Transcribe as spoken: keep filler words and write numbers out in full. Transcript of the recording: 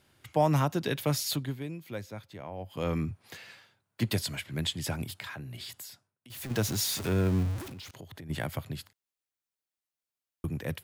Sporn hattet, etwas zu gewinnen. Vielleicht sagt ihr auch, ähm, gibt ja zum Beispiel Menschen, die sagen, ich kann nichts. Ich finde, das ist ähm, ein Spruch, den ich einfach nicht irgendetwas